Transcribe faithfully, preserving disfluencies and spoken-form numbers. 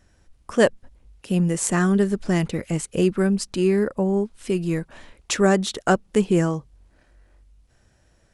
Clip came the sound of the planter as Abram's dear old figure trudged up the hill.